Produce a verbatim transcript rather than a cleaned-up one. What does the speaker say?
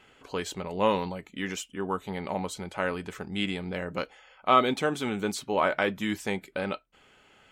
placement alone. Like you're just, you're working in almost an entirely different medium there. But um, in terms of Invincible, I, I do think an